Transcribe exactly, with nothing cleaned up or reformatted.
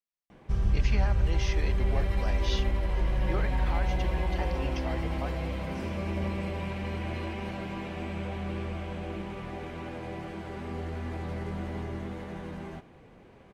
If you have an issue in the workplace, you're encouraged to contact the H R department.